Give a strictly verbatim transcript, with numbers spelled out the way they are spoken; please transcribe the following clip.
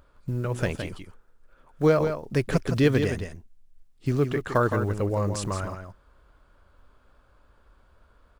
No, thank, thank you. you. Well, well, they cut, they cut the, dividend. the dividend. He looked, he looked at Carter, Carter with a wan smile. smile.